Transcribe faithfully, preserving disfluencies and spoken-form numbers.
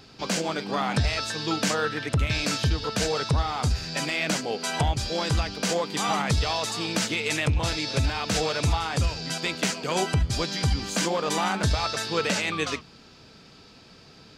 My corner grind, absolute murder the game, you should report a crime. An animal, on point like a porcupine. Y'all team getting that money, but not more than mine. You think it's dope? What'd you do, store the line? About to put an end to the